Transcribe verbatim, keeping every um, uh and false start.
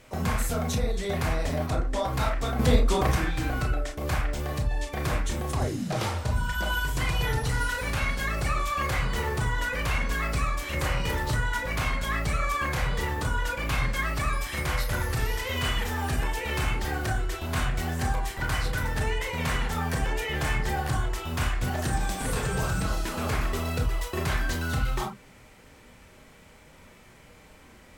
सब छेले हैं हर पौधा बनने को ट्री